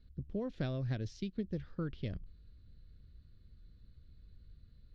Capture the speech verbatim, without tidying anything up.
The poor fellow had a secret that hurt him.